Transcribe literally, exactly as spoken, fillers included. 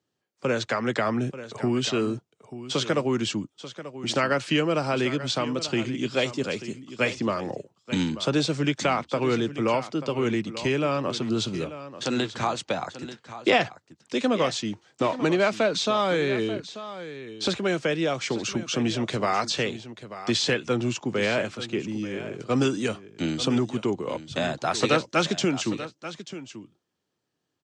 fra deres gamle, gamle, deres gamle hovedsæde, hovedsæde, så skal der ryddes ud. Så skal der ryddes Vi snakker et firma, der har ligget på samme matrikel i rigtig, rigtig, rigtig, rigtig mange år. Mm. Så er det selvfølgelig klart, der ryger lidt på loftet, der ryger lidt i kælderen, og så videre, så videre. Sådan lidt Carlsberg-agtigt. Ja, det kan man godt sige. Nå, men i hvert fald, så, øh, så skal man jo have fat i auktionshus, som ligesom kan varetage det salg, der nu skulle være af forskellige øh, remedier, mm. som nu kunne dukke op. Ja, der, så der, der skal tyndes ud. Der skal tyndes ud.